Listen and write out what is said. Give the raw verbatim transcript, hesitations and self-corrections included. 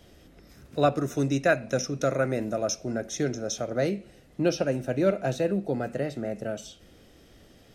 La profunditat de soterrament de les connexions de servei no serà inferior a zero coma tres metres.